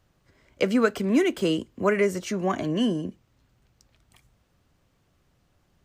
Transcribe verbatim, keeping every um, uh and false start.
If you would communicate what it is that you want and need,